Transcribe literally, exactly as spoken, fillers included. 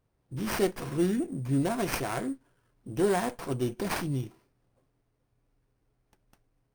dix-sept rue du Maréchal, Delattre des Tassigny.